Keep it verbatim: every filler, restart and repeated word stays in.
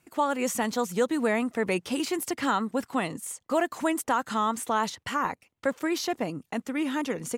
Quality essentials you'll be wearing for vacations to come with Quince. Go to quince.com slash pack for free shipping and three